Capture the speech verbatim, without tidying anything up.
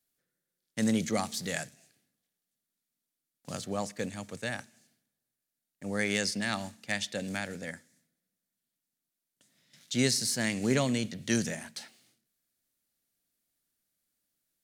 And then he drops dead. Well, his wealth couldn't help with that. And where he is now, cash doesn't matter there. Jesus is saying we don't need to do that.